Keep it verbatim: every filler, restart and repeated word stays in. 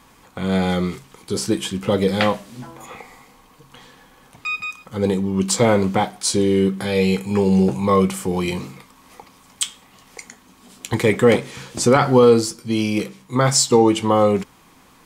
Um, just literally plug it out, and then it will return back to a normal mode for you. Okay, great. So that was the mass storage mode.